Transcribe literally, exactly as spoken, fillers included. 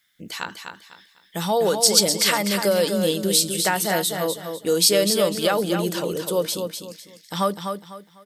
他。然后我之前看那个一年一度喜剧大赛的时候，有一些那种比较无厘头的作品，然后